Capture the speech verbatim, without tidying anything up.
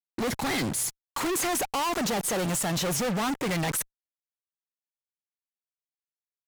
with Quince. Quince has all the jet-setting essentials you'll want for your next